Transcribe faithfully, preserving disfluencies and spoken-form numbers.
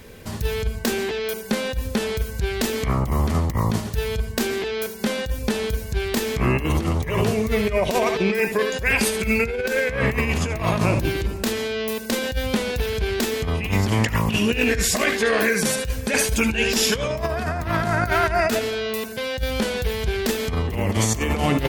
Telling your heart may procrastination. He's gotten in his sight to his destination. Gonna sit on your